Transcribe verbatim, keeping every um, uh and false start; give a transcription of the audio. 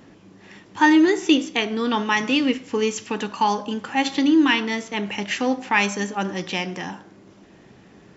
Parliament sits at noon on Monday with police protocol in questioning miners and petrol prices on the agenda